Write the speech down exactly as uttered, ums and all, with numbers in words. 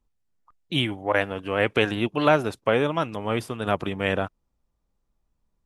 Y bueno, yo de películas de Spider-Man no me he visto ni la primera.